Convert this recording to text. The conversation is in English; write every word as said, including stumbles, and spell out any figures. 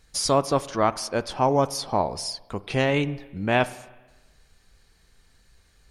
sorts of drugs at Howard's house: cocaine, meth.